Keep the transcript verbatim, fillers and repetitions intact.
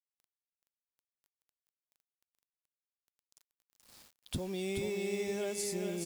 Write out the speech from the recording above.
تو میرسی